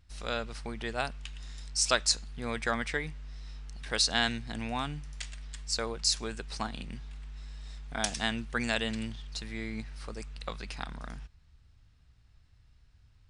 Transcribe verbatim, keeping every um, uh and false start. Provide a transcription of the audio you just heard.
uh, before we do that. Select your geometry, press M and one, so it's with the plane. Alright, and bring that in to view for the of the camera.